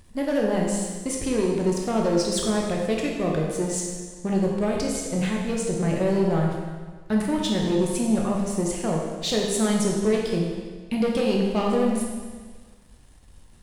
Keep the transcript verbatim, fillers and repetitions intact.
Nevertheless, this period with his father is described by Frederick Roberts as one of the brightest and happiest of my early life. Unfortunately, the senior officer's health showed signs of breaking, and again father and